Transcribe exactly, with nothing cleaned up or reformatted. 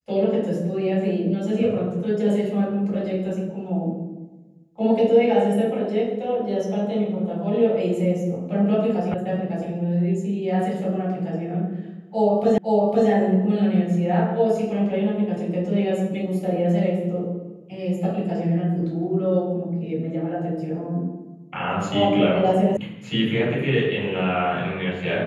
todo lo que tú estudias y no sé si de pronto tú ya has hecho algún proyecto así como, como que tú digas, este proyecto ya es parte de mi portafolio e hice esto. Por ejemplo, aplicaciones de aplicación, no sé si has hecho alguna aplicación o pues, o pues ya como en la universidad o si por ejemplo hay una aplicación que tú digas, me gustaría hacer esto, eh, esta aplicación en el futuro, como que me llama la atención, Ah, como sí, aprender claro. a hacer. Sí, fíjate que en la, en la universidad